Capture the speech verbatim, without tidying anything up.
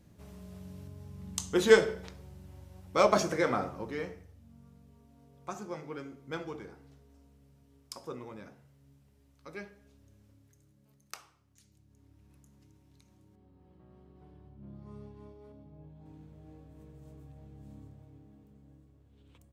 Monsieur, bah, on passe très mal, ok? Passez pour me même côté. Après, nous connaissons. Ok?